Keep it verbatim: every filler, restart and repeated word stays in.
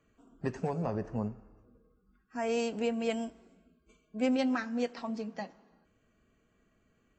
Việt ngôn mà Việt ngôn. Hay viên miên viên miên mang miệt thông chính tật.